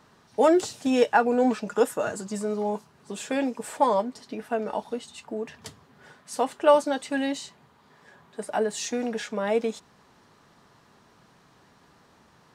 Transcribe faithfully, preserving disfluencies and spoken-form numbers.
Und die ergonomischen Griffe, also die sind so, so schön geformt, die gefallen mir auch richtig gut. Soft Close natürlich, das ist alles schön geschmeidig.